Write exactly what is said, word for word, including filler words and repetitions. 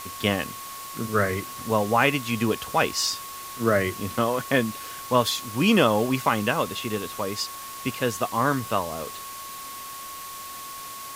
again. Right. Well, why did you do it twice? Right. You know, and, well, we know, we find out that she did it twice because the arm fell out.